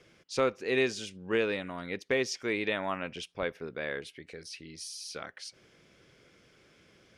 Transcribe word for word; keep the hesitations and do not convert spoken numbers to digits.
So it, it is just really annoying. It's basically he didn't want to just play for the Bears because he sucks.